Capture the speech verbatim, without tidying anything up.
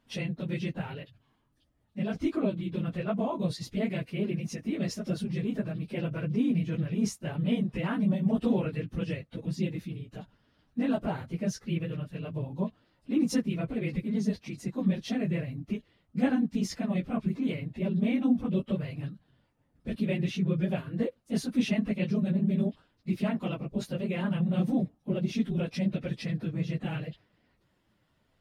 cento vegetale. Nell'articolo di Donatella Bogo si spiega che l'iniziativa è stata suggerita da Michela Bardini, giornalista, mente, anima e motore del progetto, così è definita. Nella pratica, scrive Donatella Bogo, l'iniziativa prevede che gli esercizi commerciali aderenti garantiscano ai propri clienti almeno un prodotto vegan. Per chi vende cibo e bevande è sufficiente che aggiunga nel menù di fianco alla proposta vegana una V o la dicitura cento per cento vegetale.